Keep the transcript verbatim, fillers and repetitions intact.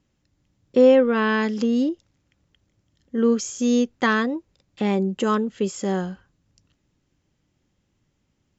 A Ramli Lucy Tan and John Fraser